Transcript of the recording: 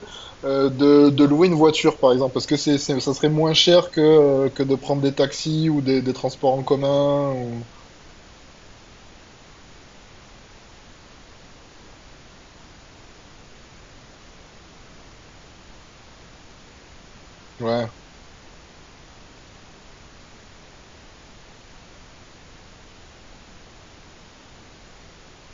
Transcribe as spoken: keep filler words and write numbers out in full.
euh, de, de louer une voiture, par exemple, parce que c'est, c'est, ça serait moins cher que, que de prendre des taxis ou des, des transports en commun. Ou... Ouais,